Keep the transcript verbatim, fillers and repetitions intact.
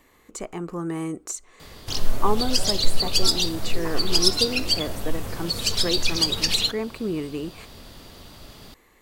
to implement almost like second nature money saving tips that have come straight from my Instagram community.